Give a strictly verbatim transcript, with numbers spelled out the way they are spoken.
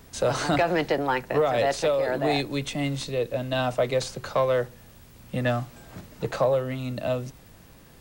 So the government didn't like that, right. so that took so care of that. We, we changed it enough. I guess the color, you know, the coloring of